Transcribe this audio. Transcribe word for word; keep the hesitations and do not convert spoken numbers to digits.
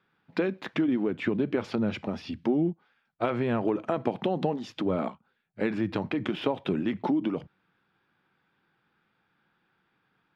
tête que les voitures des personnages principaux avaient un rôle important dans l'histoire. Elles étaient en quelque sorte l'écho de leur